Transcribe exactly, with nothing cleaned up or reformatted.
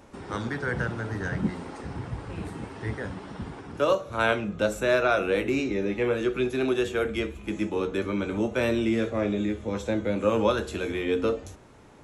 हम भी थोड़े टाइम में भी जाएंगे नीचे, ठीक है। तो आई एम दशहरा रेडी। ये देखिए मैंने जो प्रिंसी ने मुझे शर्ट गिफ्ट की थी बर्थडे पे, मैंने वो पहन ली है फाइनली, फर्स्ट टाइम पहन रहा हूँ और बहुत अच्छी लग रही है ये तो।